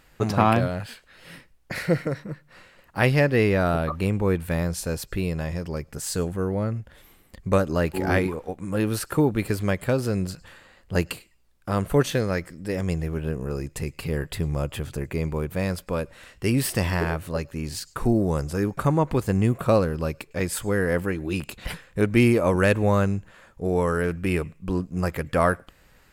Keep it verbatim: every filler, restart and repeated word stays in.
the oh time. My gosh. I had a uh, Game Boy Advance S P, and I had like the silver one, but like Ooh. I, it was cool because my cousins, like, unfortunately, like they, I mean, they wouldn't really take care too much of their Game Boy Advance, but they used to have like these cool ones. They would come up with a new color, like I swear every week. It would be a red one, or it would be a blue, like a dark